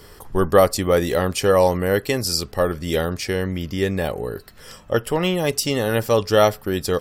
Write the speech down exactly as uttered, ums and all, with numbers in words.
We're brought to you by the Armchair All-Americans as a part of the Armchair Media Network. Our twenty nineteen N F L draft grades are